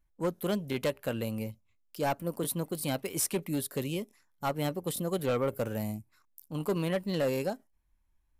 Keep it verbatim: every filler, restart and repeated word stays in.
वो तुरंत डिटेक्ट कर लेंगे कि आपने कुछ ना कुछ यहाँ पे स्क्रिप्ट यूज़ करी है, आप यहाँ पे कुछ ना कुछ गड़बड़ कर रहे हैं। उनको मिनट नहीं लगेगा,